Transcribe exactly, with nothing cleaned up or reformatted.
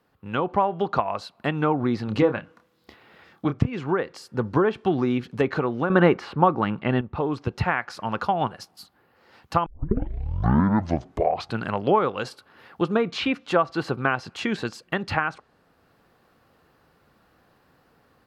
no probable cause, and no reason given. With these writs, the British believed they could eliminate smuggling and impose the tax on the colonists. Thomas, a native of Boston and a loyalist, was made Chief Justice of Massachusetts and tasked